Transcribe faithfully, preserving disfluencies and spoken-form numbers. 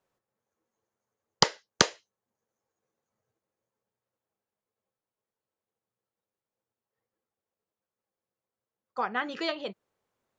ก่อนหน้านี้ก็ยังเห็น